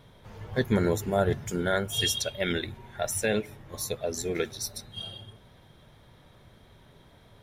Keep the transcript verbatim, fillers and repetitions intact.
Whitman was married to Nun's sister Emily, herself also a zoologist.